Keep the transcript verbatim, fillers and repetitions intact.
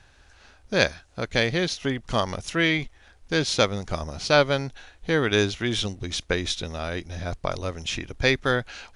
There. Okay, here's three comma three. There's seven comma seven. Here it is, reasonably spaced in our eight and a half by eleven sheet of paper.